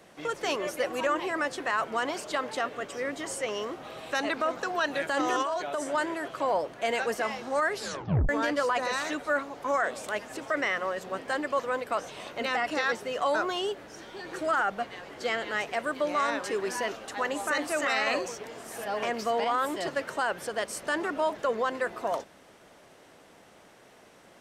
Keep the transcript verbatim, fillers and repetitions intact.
Two things that we don't hear much about. One is Jump Jump, which we were just singing. Thunderbolt the Wonder Colt. Thunderbolt the Wonder Colt. And it was a horse turned Watch into like that. a super horse, like Superman is what Thunderbolt the Wonder Colt. In now, fact, Cap it was the only oh. club Janet and I ever belonged yeah, to. We sent twenty-five cents so and expensive. belonged to the club. So that's Thunderbolt the Wonder Colt.